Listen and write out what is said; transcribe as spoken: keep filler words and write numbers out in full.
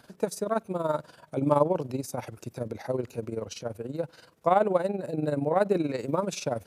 تفسيرات ما الماوردي صاحب كتاب الحوي الكبير الشافعية قال وإن أن مراد الإمام الشافعي